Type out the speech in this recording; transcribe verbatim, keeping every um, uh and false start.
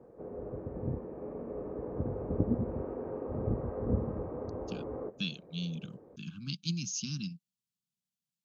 Ya te miro. Déjame iniciar en